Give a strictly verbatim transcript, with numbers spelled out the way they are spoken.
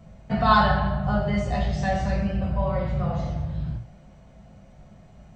The bottom of this exercise so I can get the whole range of motion.